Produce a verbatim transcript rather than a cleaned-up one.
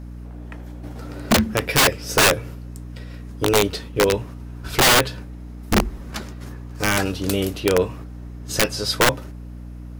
Okay, so you need your fluid and you need your sensor swab.